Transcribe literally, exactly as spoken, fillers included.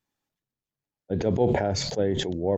A double pass play to Warburton.